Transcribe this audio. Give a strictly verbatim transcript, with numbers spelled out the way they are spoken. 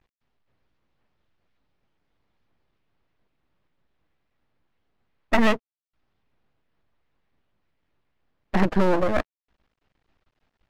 Evet. Tam olarak.